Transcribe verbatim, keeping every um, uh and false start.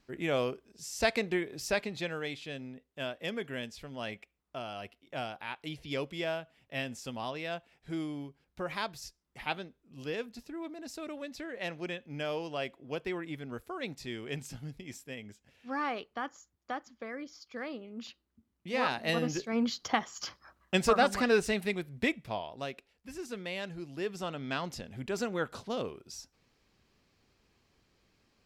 you know, second second generation uh, immigrants from like uh, like uh, Ethiopia and Somalia who perhaps haven't lived through a Minnesota winter and wouldn't know like what they were even referring to in some of these things. Right. That's that's very strange. Yeah, what, and what a strange test. And so that's kind of the same thing with Big Paw. Like, this is a man who lives on a mountain, who doesn't wear clothes.